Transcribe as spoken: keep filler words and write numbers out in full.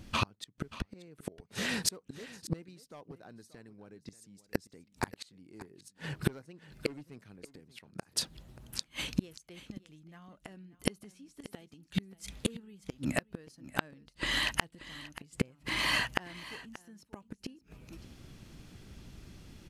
how to prepare for. So let's maybe start with understanding what a deceased estate actually is, because I think everything kind of stems from that. Yes, definitely. Now, um, a deceased estate includes everything a person owned at the time of his death. Um, for instance, property,